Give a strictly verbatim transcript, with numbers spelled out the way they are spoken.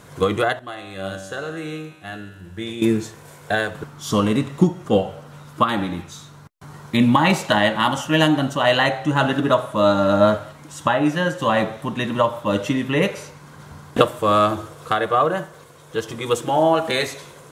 Going to add my uh, celery and beans. So let it cook for five minutes. In my style, I'm a Sri Lankan, so I like to have a little bit of uh, spices. So I put a little bit of uh, chili flakes, a bit of uh, curry powder, just to give a small taste.